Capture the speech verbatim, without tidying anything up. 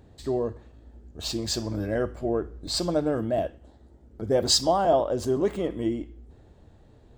store or seeing someone in an airport, someone I've never met, but they have a smile as they're looking at me.